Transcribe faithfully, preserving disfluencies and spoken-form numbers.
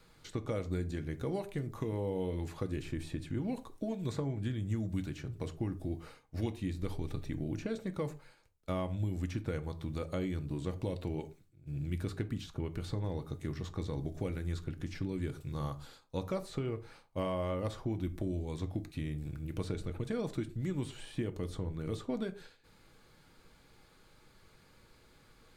что каждый отдельный коворкинг, входящий в сеть WeWork, он на самом деле не убыточен, поскольку вот есть доход от его участников, а мы вычитаем оттуда аренду, зарплату микроскопического персонала, как я уже сказал, буквально несколько человек на локацию, расходы по закупке непосредственных материалов, то есть минус все операционные расходы.